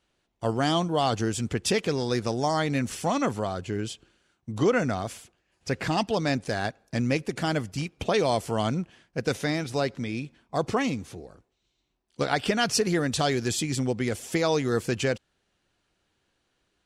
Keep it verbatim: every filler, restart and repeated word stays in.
around Rodgers, and particularly the line in front of Rodgers, good enough to complement that and make the kind of deep playoff run that the fans like me are praying for. Look, I cannot sit here and tell you this season will be a failure if the Jets